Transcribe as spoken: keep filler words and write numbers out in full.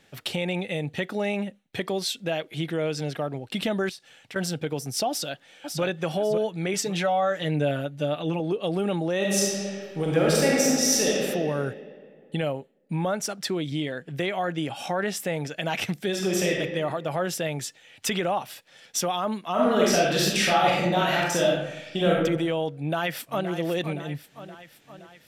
of canning and pickling pickles that he grows in his garden. Well, cucumbers turns into pickles and salsa. salsa. But the whole mason jar and the the little aluminum lids, when those things sit for, you know, months up to a year, they are the hardest things, and I can physically say that they are the hardest things to get off. So I'm I'm really excited just to try and not have to, you know, do the old knife under the lid and, and